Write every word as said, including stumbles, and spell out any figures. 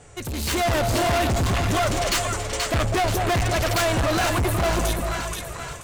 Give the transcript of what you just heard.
Yeah, boy. Work. Got a belt back like a flame.